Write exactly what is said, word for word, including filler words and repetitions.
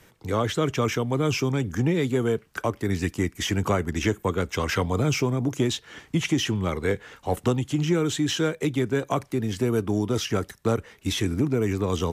Yağışlar çarşambadan sonra Güney Ege ve Akdeniz'deki etkisini kaybedecek, fakat çarşambadan sonra bu kez iç kesimlerde, haftanın ikinci yarısı ise Ege'de, Akdeniz'de ve doğuda sıcaklıklar hissedilir derecede azalacak.